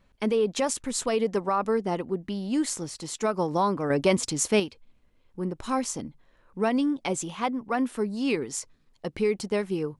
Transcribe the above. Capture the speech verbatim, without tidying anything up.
and they had just persuaded the robber that it would be useless to struggle longer against his fate, when the parson, running as he hadn't run for years, appeared to their view.